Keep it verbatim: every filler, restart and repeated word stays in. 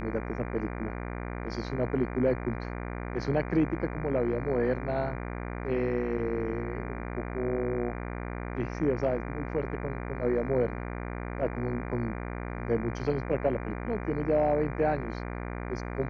mírate esa película. Eso es una película de culto. Es una crítica como la vida moderna, eh, un poco, sí, sí, o sea, es muy fuerte con, con la vida moderna. O sea, con, con, de muchos años para acá, la película tiene ya veinte años. Es